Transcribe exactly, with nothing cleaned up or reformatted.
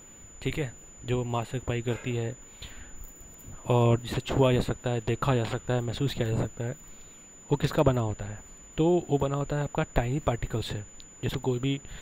ठीक है, जो मासिक पाई करती है और जिसे छुआ जा सकता है, देखा जा सकता है, महसूस किया जा सकता है, वो किसका बना होता है? तो वो बना होता है आपका टाइनी पार्टिकल से। जैसे कोई भी